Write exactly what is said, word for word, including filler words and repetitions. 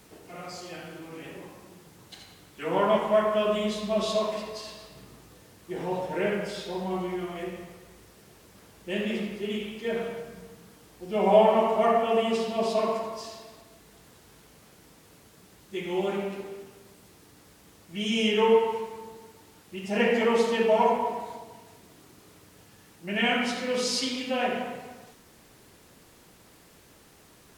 Kan han si at det går det? Det har nok vært av de som har sagt, jeg har prøvd så mange ganger. Det nytter ikke. Og det har nok vært av de som har sagt, det går ikke. Vi gir opp. Vi trekker oss tilbake. Men jeg ønsker å si deg,